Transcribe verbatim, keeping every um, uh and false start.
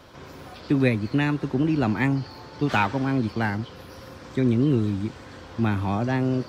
Tôi về Việt Nam tôi cũng đi làm ăn, tôi tạo công ăn việc làm cho những người mà họ đang